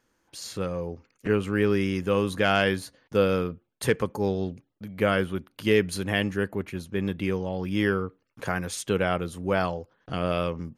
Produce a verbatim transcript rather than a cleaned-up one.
So it was really those guys, the typical guys with Gibbs and Hendrick, which has been the deal all year, kind of stood out as well. Um,